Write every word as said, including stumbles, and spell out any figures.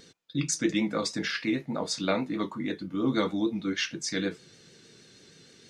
Kriegsbedingt aus den Städten aufs Land evakuierte Bürger wurden durch spezielle